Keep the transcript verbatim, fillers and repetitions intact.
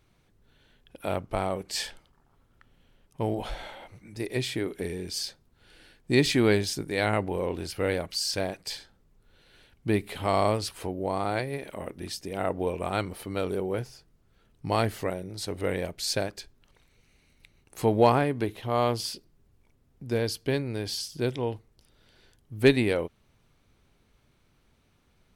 about, oh, the issue is, the issue is that the Arab world is very upset because, for why, or at least the Arab world I'm familiar with, my friends are very upset. For why? Because there's been this little video